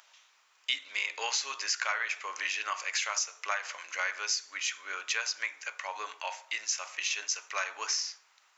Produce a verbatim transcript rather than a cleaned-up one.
It may also discourage provision of extra supply from drivers, which will just make the problem of insufficient supply worse.